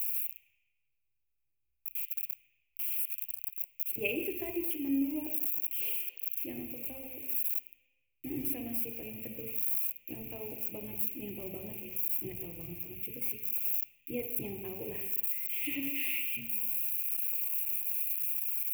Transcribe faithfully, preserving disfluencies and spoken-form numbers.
Ya itu tadi cuma dua yang aku tahu. Hmm, sama si paling teduh yang tahu banget, yang tahu banget ya, nggak tahu banget banget juga sih. Ya yang tahu lah.